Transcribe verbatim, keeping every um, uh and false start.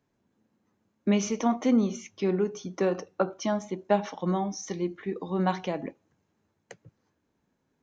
Mais c'est en tennis que Lottie Dod obtient ses performances les plus remarquables.